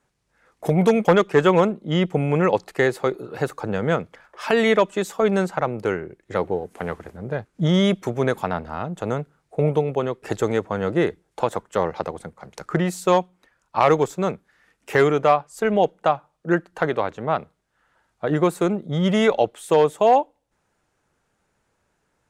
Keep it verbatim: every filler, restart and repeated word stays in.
공동 번역 개정은 이 본문을 어떻게 서, 해석하냐면 할 일 없이 서 있는 사람들이라고 번역을 했는데, 이 부분에 관한 한 저는 공동 번역 개정의 번역이 더 적절하다고 생각합니다. 그리스어 아르고스는 게으르다, 쓸모없다를 뜻하기도 하지만 이것은 일이 없어서